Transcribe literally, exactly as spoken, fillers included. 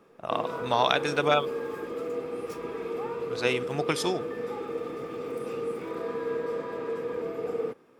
اه، ما هو ادل ده بقى زي ام كلثوم.